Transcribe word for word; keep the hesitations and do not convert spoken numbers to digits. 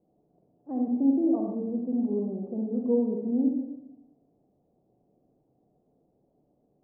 I'm thinking of visiting Brunei. Can you go with me?